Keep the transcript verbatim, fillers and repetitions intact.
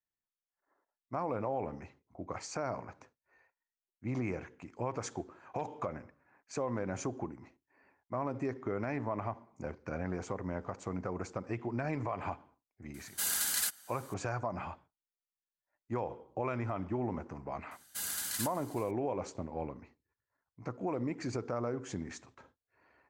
Mä olen Olmi. Kukas sä olet? Viljerkki. Ootasku. Hokkanen. Se on meidän sukunimi. Mä olen tiekko jo näin vanha. Näyttää neljä sormia ja katsoo niitä uudestaan. Ei kun näin vanha. Viisi. Oletko sä vanha? Joo, olen ihan julmetun vanha. Mä olen kuule Luolaston Olmi. Mutta kuule, miksi sä täällä yksin istut?